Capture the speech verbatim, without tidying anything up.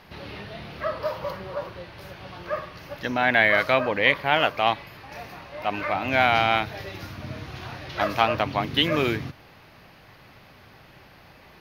Cái mai này có bồ đế khá là to, tầm khoảng uh, thành thân tầm khoảng chín mươi.